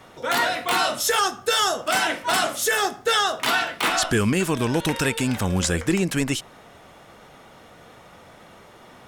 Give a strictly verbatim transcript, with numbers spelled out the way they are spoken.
Bergman! Chantal! Bergman! Chantal! Bergman! Speel mee voor de Lotto-trekking van woensdag drieëntwintig